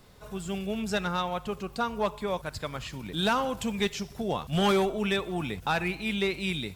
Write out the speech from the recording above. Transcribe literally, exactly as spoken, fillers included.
kuzungumza na hawa watoto tangu wakiwa katika mashule. Lao tungechukua moyo ule ule, ari ile ile,